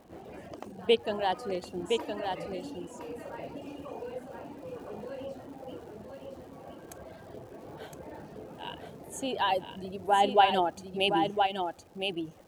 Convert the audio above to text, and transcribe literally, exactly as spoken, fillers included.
Big congratulations. Big congratulations. See, I, why, why not? Maybe. Why, why not? Maybe.